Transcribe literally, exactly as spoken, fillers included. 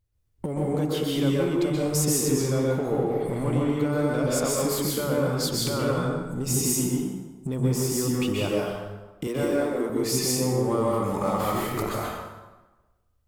Omugga Kiyira guyita mu nsi eziwerako omuli Uganda, South Sudan, Sudan, Misiri ne Ethiopia era gwe gusinga obuwanvu mu Africa.